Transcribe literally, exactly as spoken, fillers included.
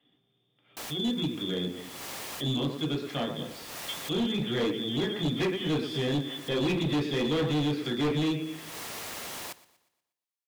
Wouldn't it be great, and most of us progress, wouldn't it be great when we're convicted of sin that we could just say, Lord Jesus, forgive me,